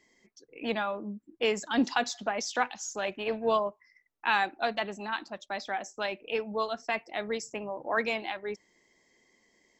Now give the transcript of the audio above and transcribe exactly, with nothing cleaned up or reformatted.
you know, is untouched by stress. Like it will, um, oh, that is not touched by stress. Like it will affect every single organ, every